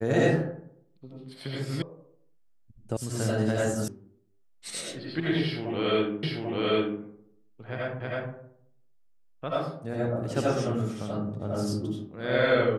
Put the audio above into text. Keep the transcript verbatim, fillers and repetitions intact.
Hä? Wieso? Das muss ja nicht heißen. Ich bin nicht schwul, äh, schwul, äh, hä, hä? Was? Ja, ich habe schon verstanden. Alles gut. Ja,